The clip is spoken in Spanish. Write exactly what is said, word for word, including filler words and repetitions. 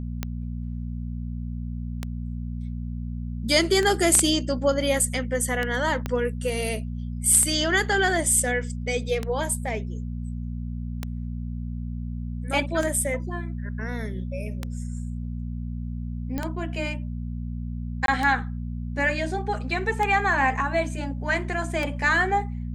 Yo entiendo que sí, tú podrías empezar a nadar, porque si una tabla de surf te llevó hasta allí, no puede Entonces, ser o sea, tan lejos. no porque, ajá, pero yo, supo- yo empezaría a nadar a ver si encuentro cercana